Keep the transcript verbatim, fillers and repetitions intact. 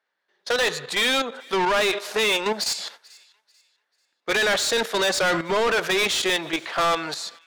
Sometimes do the right things, but in our sinfulness, our motivation becomes